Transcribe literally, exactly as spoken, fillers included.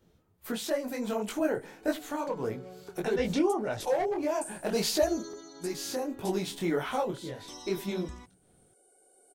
for saying things on Twitter. That's probably a good... And they do arrest you. Oh, yeah. And they send, they send police to your house yes. if you